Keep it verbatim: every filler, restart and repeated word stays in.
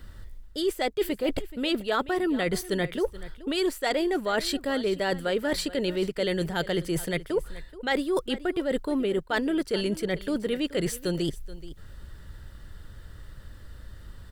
ఈ సర్టిఫికేట్ మీ వ్యాపారం నడుస్తున్నట్లు, మీరు సరైన వార్షిక లేదా ద్వైవార్షిక నివేదికలను దాఖలు చేసినట్లు మరియు ఇప్పటివరకు మీరు పన్నులు చెల్లించినట్లు ధృవీకరిస్తుంది.